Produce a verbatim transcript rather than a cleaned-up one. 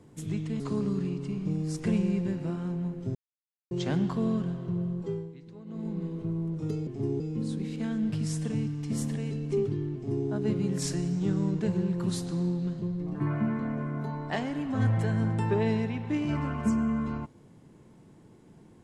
Di te coloriti scrivevamo, c'è ancora il tuo nome, sui fianchi stretti stretti avevi il segno del costume, eri matta per i Beatles.